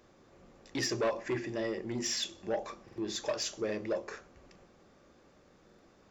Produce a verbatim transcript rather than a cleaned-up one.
It's about fifty-nine minutes' walk to Scotts Square Block.